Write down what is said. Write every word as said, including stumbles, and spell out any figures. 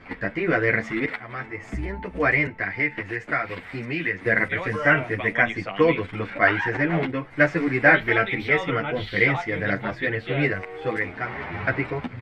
expectativa de recibir a más de ciento cuarenta jefes de Estado y miles de representantes de casi todos los países del mundo, la seguridad de la trigésima Conferencia de las Naciones Unidas sobre el Cambio Climático